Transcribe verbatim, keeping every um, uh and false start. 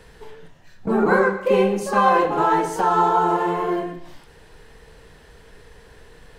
We're working side by side.